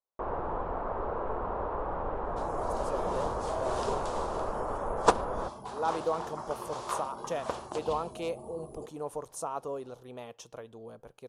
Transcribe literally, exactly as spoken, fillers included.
La vedo anche un po' forzato, cioè vedo anche un pochino forzato il rematch tra i due, perché